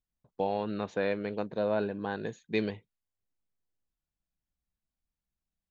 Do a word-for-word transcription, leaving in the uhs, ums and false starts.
Japón, no sé, me he encontrado alemanes. Dime.